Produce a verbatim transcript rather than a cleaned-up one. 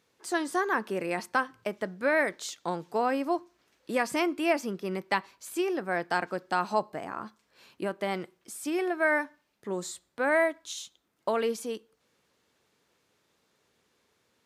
Katsoin sanakirjasta, että birch on koivu, ja sen tiesinkin, että silver tarkoittaa hopeaa. Joten silver plus birch olisi